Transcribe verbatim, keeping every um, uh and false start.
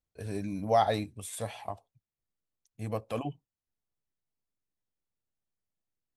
الوعي والصحة يبطلوه.